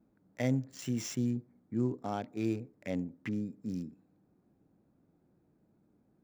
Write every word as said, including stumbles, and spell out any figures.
N C C U R A and P E